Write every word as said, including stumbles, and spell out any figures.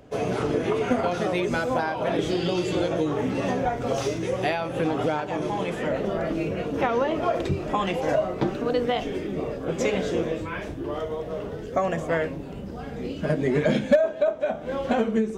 Once I eat my five minutes, you lose to the booth. Hey, I'm finna drop you. Pony fur. Got what? Pony fur. What is that? A tennis shoe. Pony fur. That nigga.